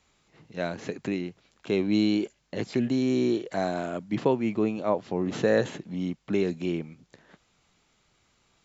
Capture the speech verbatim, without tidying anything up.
ya sec three. K we actually uh before we going out for recess we play a game